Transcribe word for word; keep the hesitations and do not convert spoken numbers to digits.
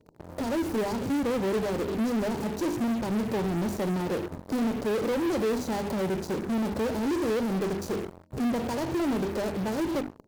கடைசியா ஹீரோ வருவாரு, நீங்க அட்ஜஸ்ட்மெண்ட் பண்ணிக்கோங்கன்னு சொன்னாரு. எனக்கு ரொம்பவே ஷாக் ஆயிடுச்சு. எனக்கு அழுகையே வந்துடுச்சு. இந்த படத்துல நடிக்க வாய்ப்பு